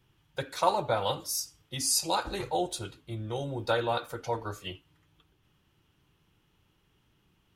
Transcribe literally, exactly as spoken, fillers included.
The color balance is slightly altered in normal daylight photography.